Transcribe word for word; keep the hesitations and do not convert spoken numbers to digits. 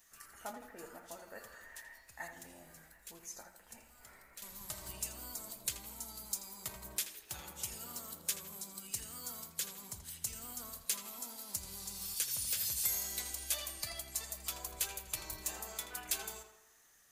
Somebody clear up my phone a bit, and then we start the game.